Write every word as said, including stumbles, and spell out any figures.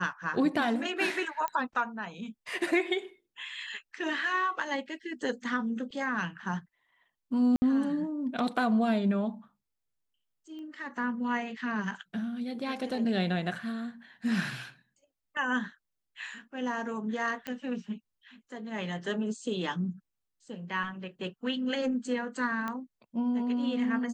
ค่ะค่ะอุ้ยตายแล้วไม่ไม่ไม่รู้ว่าฟังตอนไหนคือห้ามอะไรก็คือจะทำทุกอย่างค่ะอืมค่ะเอาตามวัยเนาะจริงค่ะตามวัยค่ะเออญาติญาติก็จะเหนื่อยหน่อยนะคะ ค่ะเวลารวมญาติก็คือจะเหนื่อยนะจะมีเสียงเสียงดังเด็กๆวิ่งเล่นเจียวจ้าวอืแต่ก็ดีนะคะเป็น